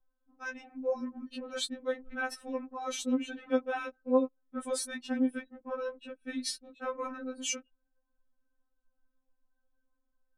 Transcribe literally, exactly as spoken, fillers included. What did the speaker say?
من این بار بود که داشتیم با این پلتفرم آشنا شدیم و بعد با به فاصله کمی فکر میکنم که فیسبوک هم راه اندازی شد.